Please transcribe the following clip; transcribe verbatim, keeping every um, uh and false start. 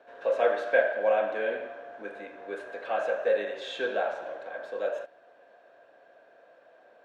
Plus, I respect what I'm doing with the with the concept that it should last a long time. So that's